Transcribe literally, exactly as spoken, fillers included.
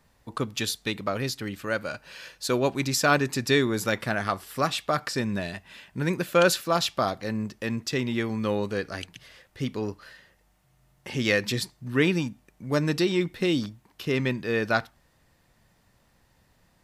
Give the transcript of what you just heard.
we could just speak about history forever. So what we decided to do was like kind of have flashbacks in there. And I think the first flashback, and, and Tina, you'll know that like people here just really, when the D U P came into that